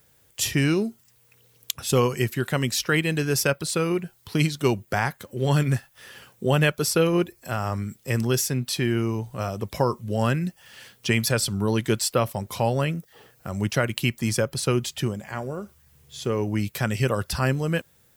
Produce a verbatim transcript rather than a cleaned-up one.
two. So if you're coming straight into this episode, please go back one one episode um, and listen to uh, the part one. James has some really good stuff on calling. Um, we try to keep these episodes to an hour, so we kind of hit our time limit.